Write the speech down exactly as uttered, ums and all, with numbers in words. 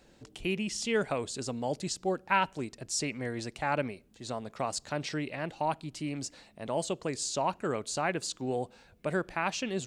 Katie Searhouse is a multi-sport athlete at Saint Mary's Academy. She's on the cross-country and hockey teams and also plays soccer outside of school, but her passion is